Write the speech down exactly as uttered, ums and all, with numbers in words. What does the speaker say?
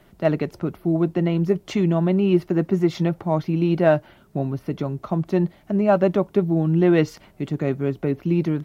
Delegates put forward the names of two nominees for the position of party leader. One was Sir John Compton and the other Doctor Vaughan Lewis, who took over as both leader of